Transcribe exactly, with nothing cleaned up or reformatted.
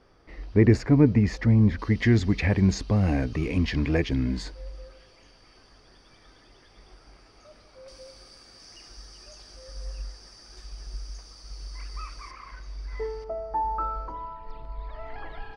They discovered these strange creatures which had inspired the ancient legends.